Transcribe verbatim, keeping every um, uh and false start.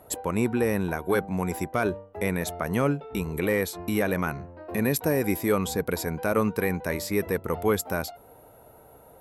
disponible en la web municipal, en español, inglés y alemán. En esta edición se presentaron treinta y siete propuestas